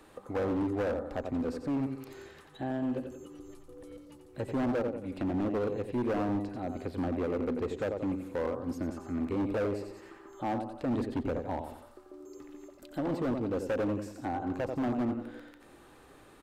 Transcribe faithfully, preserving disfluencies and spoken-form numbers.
where you were tapping the screen. And if you want that, you can enable it. If you don't, uh, because it might be a little bit distracting, for instance, in gameplays, uh, then just keep it off. And once you went through the settings uh, and customize them,